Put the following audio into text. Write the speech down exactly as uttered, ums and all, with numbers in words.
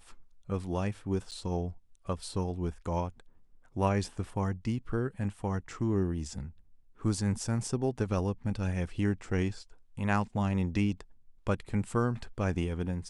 of life with soul, of soul with God, lies the far deeper and far truer reason, whose insensible development I have here traced, in outline indeed, but confirmed by the evidence